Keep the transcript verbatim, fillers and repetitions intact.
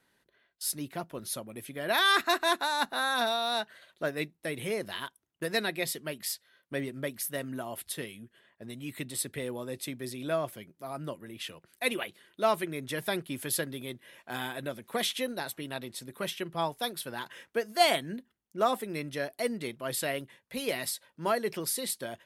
sneak up on someone if you go, ah, ha, ha, ha, ha. Like they, they'd hear that. But then I guess it makes, maybe it makes them laugh too. And then you can disappear while they're too busy laughing. I'm not really sure. Anyway, Laughing Ninja, thank you for sending in uh, another question. That's been added to the question pile. Thanks for that. But then Laughing Ninja ended by saying, P S, my little sister